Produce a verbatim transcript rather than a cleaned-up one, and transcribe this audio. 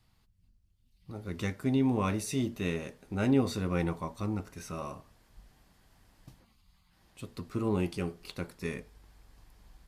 なんか逆にもうありすぎて何をすればいいのか分かんなくてさ、ちょっとプロの意見を聞きたくて。